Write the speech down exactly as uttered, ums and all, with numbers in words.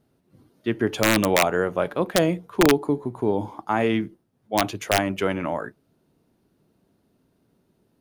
dip your toe in the water of like, okay, cool, cool, cool, cool. I want to try and join an org.